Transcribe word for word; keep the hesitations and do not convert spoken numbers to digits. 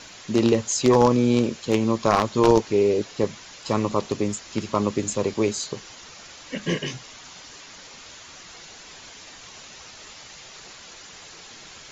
delle azioni che hai notato che ti, ti hanno fatto pens- che ti fanno pensare questo.